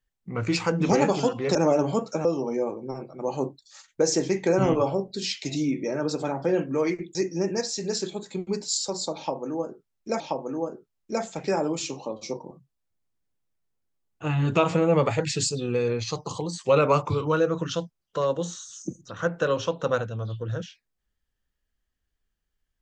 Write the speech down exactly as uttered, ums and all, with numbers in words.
مفيش حد وانا بجد ما بحط بيعمل. انا انا بحط انا صغير، انا انا بحط. بس الفكره ان انا ما مم. بحطش كتير، يعني انا بس انا فعلا اللي هو ايه، زي- نفس الناس اللي بتحط كميه الصلصه الحمراء، اللي هو لفه اللي هو لفه كده على وشه وخلاص، شكرا. آه، تعرف ان انا ما بحبش الس- الشطه خالص، ولا باكل ولا باكل شطه. بص، حتى لو شطه بارده ما باكلهاش.